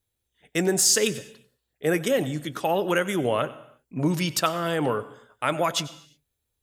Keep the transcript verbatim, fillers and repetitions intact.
and then save it. And again, you could call it whatever you want, movie time, or I'm watching